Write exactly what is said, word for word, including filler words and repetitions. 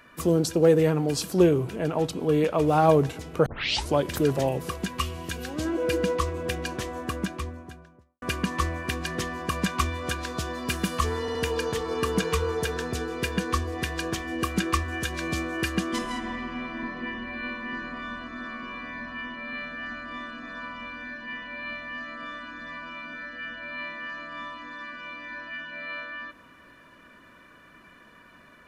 influenced the way the animals flew and ultimately allowed flight to evolve.